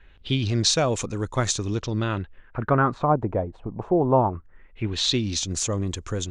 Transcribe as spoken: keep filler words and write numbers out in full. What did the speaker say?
He himself, at the request of the little man, had gone outside the gates, but before long he was seized and thrown into prison.